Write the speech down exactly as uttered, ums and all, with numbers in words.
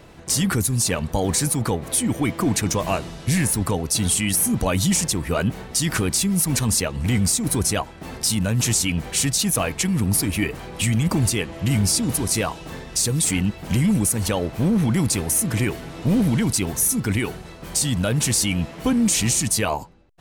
即可尊享保值足够聚会购车专案，日租购仅需四百一十九元，即可轻松畅享领袖座驾。济南之行十七载峥嵘岁月，与您共建领袖座驾。详询零五三幺五五六九四个六五五六九四个六。济南之行，奔驰世家。